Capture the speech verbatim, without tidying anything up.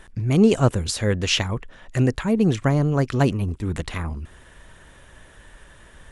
Many others heard the shout, and the tidings ran like lightning through the town.